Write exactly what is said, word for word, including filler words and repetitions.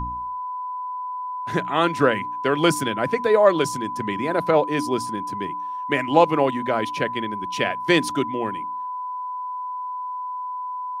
Andre, they're listening. I think they are listening to me. The N F L is listening to me. Man, loving all you guys checking in in the chat. Vince, good morning.